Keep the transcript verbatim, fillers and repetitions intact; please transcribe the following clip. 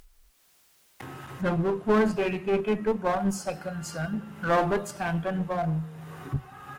The book was dedicated to Bond's second son, Robert Stanton Bond.